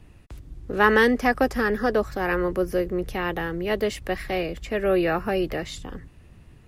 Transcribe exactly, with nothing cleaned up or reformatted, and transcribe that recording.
و من تک و تنها دخترم رو بزرگ می کردم. یادش بخیر، چه رویاهایی داشتم.